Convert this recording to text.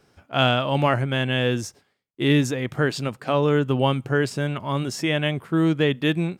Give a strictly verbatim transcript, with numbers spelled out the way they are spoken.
Uh, Omar Jimenez is a person of color. The one person on the C N N crew they didn't